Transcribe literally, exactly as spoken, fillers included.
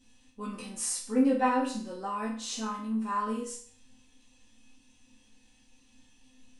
One can spring about in the large shining valleys,